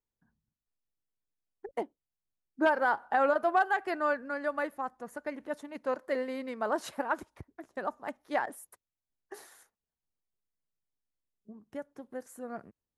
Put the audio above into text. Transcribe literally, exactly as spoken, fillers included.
Eh, Guarda, è una domanda che non, non gli ho mai fatto. So che gli piacciono i tortellini, ma la ceramica non gliel'ho mai chiesto. Un piatto personale.